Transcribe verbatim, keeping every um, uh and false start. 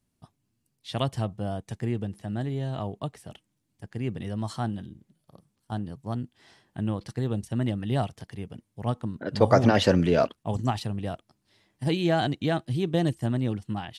شرتها بتقريبا ثمانية أو أكثر تقريبا، إذا ما خان خان الظن أنه تقريبا ثمانية مليار تقريبا، ورقم أتوقع اثنا عشر مليار أو اثنا عشر مليار. هي هي بين الثمانية والاثناعش،